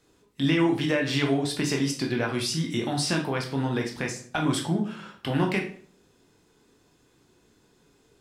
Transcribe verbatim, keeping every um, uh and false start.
Léo Vidal-Giraud, spécialiste de la Russie et ancien correspondant de l'Express à Moscou, ton enquête